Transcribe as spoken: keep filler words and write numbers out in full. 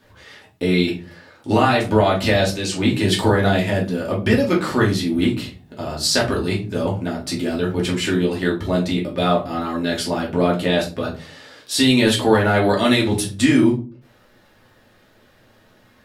a live broadcast this week, as Corey and I had a bit of a crazy week, uh, separately, though, not together, which I'm sure you'll hear plenty about on our next live broadcast. But seeing as Corey and I were unable to do